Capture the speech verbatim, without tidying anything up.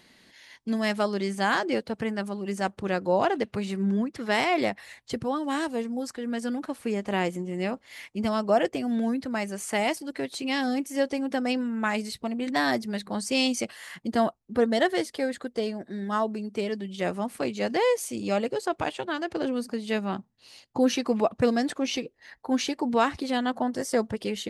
não é valorizado, e eu tô aprendendo a valorizar por agora, depois de muito velha. Tipo, eu amava as músicas, mas eu nunca fui atrás, entendeu? Então agora eu tenho muito mais acesso do que eu tinha antes, e eu tenho também mais disponibilidade, mais consciência. Então, a primeira vez que eu escutei um, um álbum inteiro do Djavan foi dia desse, e olha que eu sou apaixonada pelas músicas de Djavan. Com o Chico, Buarque- pelo menos com o Chico, com o Chico Buarque já não aconteceu, porque o Chico